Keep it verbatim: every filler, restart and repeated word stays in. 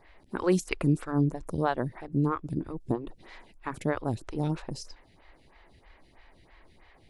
At least it confirmed that the letter had not been opened after it left the office.